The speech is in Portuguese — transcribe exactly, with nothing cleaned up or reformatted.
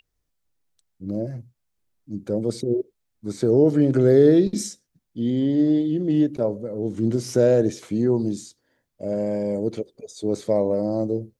né? Então você, você ouve inglês e imita, ouvindo séries, filmes, é, outras pessoas falando.